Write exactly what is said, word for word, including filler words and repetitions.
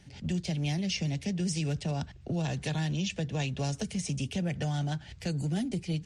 دوو تەرمیان لە شوێنەکە دۆزیوەتەوە و گەڕانیش بە دوای دوازدە کەسی دیکە بەردەوامە کە گومان دەکرێت